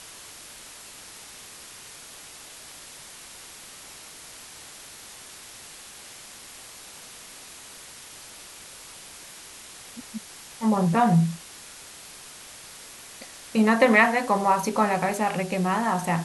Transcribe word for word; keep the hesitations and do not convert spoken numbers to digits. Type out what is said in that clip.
Un montón. Y no terminas de como así con la cabeza requemada, o sea.